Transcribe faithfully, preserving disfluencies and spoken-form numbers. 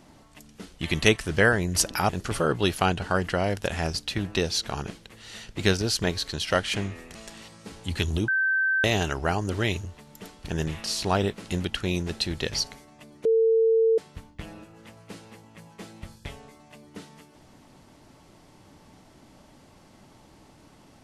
You can take the bearings out and preferably find a hard drive that has two discs on it, because this makes construction. You can loop the band around the ring and then slide it in between the two discs.